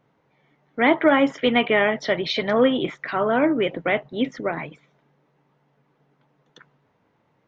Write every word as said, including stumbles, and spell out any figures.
Red rice vinegar traditionally is colored with red yeast rice.